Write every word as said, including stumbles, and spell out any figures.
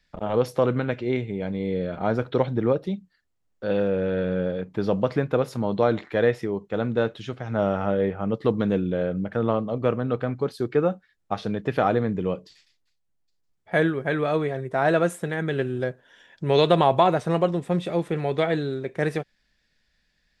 انا بس طالب منك ايه يعني، عايزك تروح دلوقتي أه تظبط لي انت بس موضوع الكراسي والكلام ده، تشوف احنا هي- هنطلب من ال- المكان اللي هنأجر منه كام كرسي وكده عشان نتفق عليه من دلوقتي. حلو حلو قوي، يعني تعالى بس نعمل ال- الموضوع ده مع بعض، عشان انا برضو مفهمش قوي في الموضوع الكراسي.